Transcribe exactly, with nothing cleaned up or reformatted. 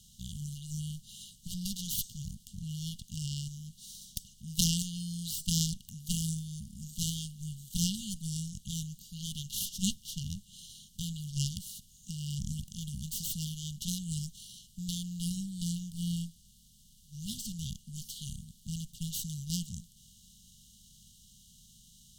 resonate with you on a personal level.